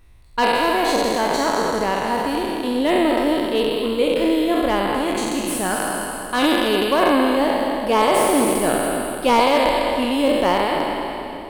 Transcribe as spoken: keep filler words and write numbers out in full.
अठराव्या शतकाच्या उत्तरार्धातील इंग्लंडमधील एक उल्लेखनीय प्रांतीय चिकित्सक आणि एडवर्ड मिलर गॅरस मित्र कॅलेब हिलियर बॅरेट